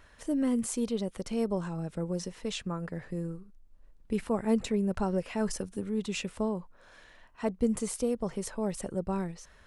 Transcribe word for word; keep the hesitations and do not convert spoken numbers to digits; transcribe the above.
The man seated at the table, however, was a fishmonger who, before entering the public house of the Rue de Chaffaut, had been to stable his horse at Le Bar's.